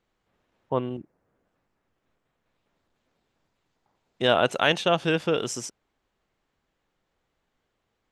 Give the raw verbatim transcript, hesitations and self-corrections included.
Und ja, als Einschlafhilfe ist es